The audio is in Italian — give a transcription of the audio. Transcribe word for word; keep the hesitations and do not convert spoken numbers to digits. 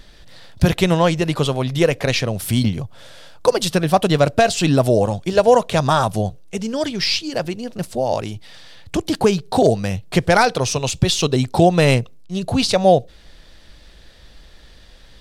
perché non ho idea di cosa vuol dire crescere un figlio. Come gestire il fatto di aver perso il lavoro, il lavoro che amavo, e di non riuscire a venirne fuori. Tutti quei come, che peraltro sono spesso dei come in cui siamo